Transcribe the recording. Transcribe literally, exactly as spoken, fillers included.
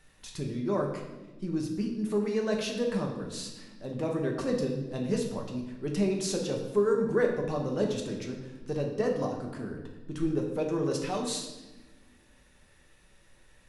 to New York, he was beaten for re-election to Congress, and Governor Clinton and his party retained such a firm grip upon the legislature that a deadlock occurred between the Federalist House